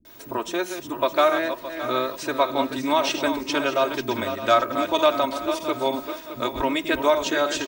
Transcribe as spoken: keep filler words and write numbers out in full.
Proces după care uh, se va continua și pentru celelalte domenii. Dar, încă o dată am spus că vom uh, promite doar ceea ce